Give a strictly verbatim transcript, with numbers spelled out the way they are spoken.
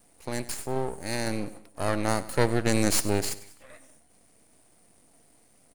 plentiful and are not covered in this list.